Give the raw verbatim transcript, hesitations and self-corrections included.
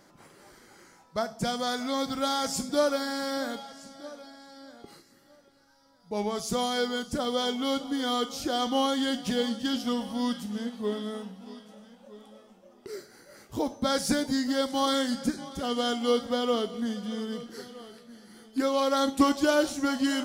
بعد تولد رسم داره، بابا صاحب تولد میاد شمای کیکش رو فوت میکنه. خب بس دیگه ما تولد برات میگیریم، یه بارم تو جشن بگیر.